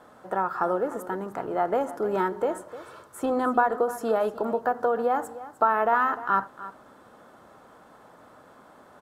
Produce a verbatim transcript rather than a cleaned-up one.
trabajadores, están en calidad de estudiantes. Sin embargo, sí hay convocatorias para